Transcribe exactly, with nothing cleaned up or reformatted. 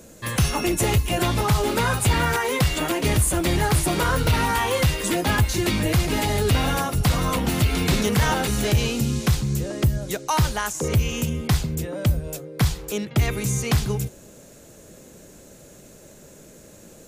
I've been taking up all of my time, trying to get something else on my mind. Cause without you, baby, love don't mean. When you're not with me, you're all I see in every single